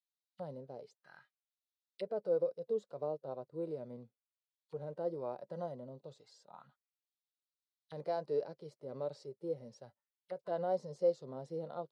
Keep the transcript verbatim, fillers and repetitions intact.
Nainen väistää. Epätoivo ja tuska valtaavat Williamin, kun hän tajuaa, että nainen on tosissaan. Hän kääntyy äkisti ja marssii tiehensä, jättää naisen seisomaan siihen